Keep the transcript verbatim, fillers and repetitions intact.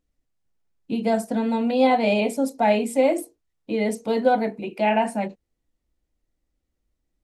y gastronomía de esos países y después lo replicaras aquí.